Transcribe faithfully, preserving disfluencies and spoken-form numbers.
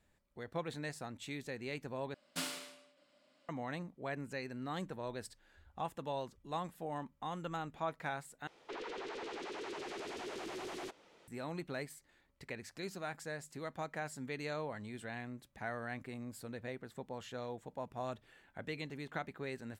We're publishing this on Tuesday the eighth of August. Morning, Wednesday the ninth of August. Off the Ball's long-form, on-demand podcasts and the only place to get exclusive access to our podcasts and video, our news round, power rankings, Sunday papers, football show, football pod, our big interviews, crappy quiz, and the